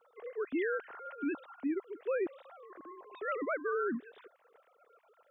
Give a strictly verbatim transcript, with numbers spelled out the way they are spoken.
We're here in this beautiful place, surrounded by birds.